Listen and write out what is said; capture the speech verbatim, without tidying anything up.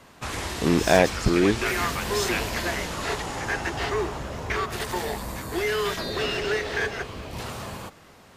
in Act three.